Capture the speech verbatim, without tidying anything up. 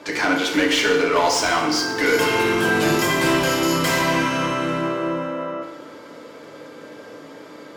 to kind of just make sure that it all sounds good.